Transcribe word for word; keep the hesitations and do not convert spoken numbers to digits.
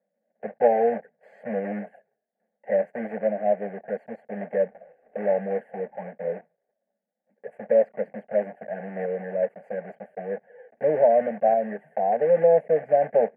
the bald, smooth testes you're going to have over Christmas when you get a Lawnmower four point oh. It's the best Christmas present for any male in your life. I've said this before. No harm in buying your father-in-law, for example,